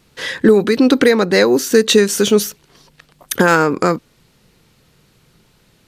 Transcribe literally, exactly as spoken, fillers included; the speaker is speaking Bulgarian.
Любопитното при Амадеус е, че всъщност а, а,